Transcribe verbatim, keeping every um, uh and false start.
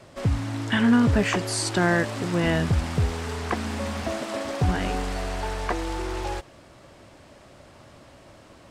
I don't know if I should start with